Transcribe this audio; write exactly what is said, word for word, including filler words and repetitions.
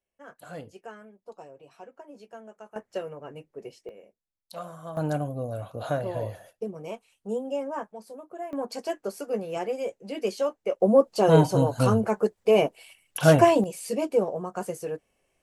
なはい。時間とかよりはるかに時間がかかっちゃうのがネックでして。ああ、なるほど、なるほど。はいはいはそう。い。でもね、人間はもうそのくらいもうちゃちゃっとすぐにやれるでしょって思っちゃうん、うその感うん、うん。覚って、機はい。械に全てをお任せする。